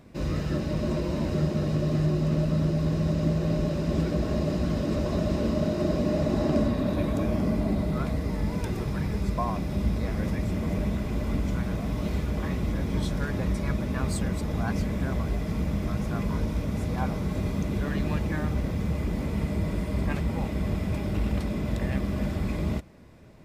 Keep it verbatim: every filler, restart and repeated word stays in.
Serves Alaska Airlines nonstop on Seattle. There's already one here. It's kind of cool.